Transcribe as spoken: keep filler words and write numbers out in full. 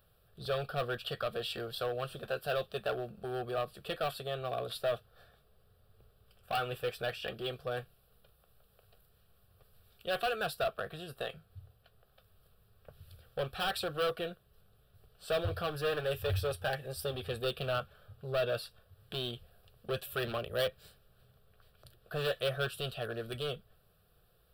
zone coverage kickoff issue. So once we get that title update, that we'll, we will be able to do kickoffs again and a lot of stuff. Finally fix next-gen gameplay. Yeah, I find it messed up, right? Because here's the thing. When packs are broken, someone comes in and they fix those packs instantly because they cannot let us be with free money, right? Because it, it hurts the integrity of the game.